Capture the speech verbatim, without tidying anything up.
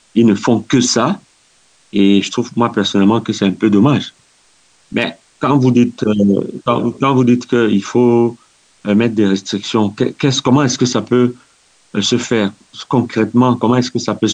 ils ne font que ça. Et je trouve, moi, personnellement, que c'est un peu dommage. Mais quand vous dites, euh, quand, quand vous dites qu'il faut euh, mettre des restrictions, qu'est-ce, comment est-ce que ça peut euh, se faire concrètement? Comment est-ce que ça peut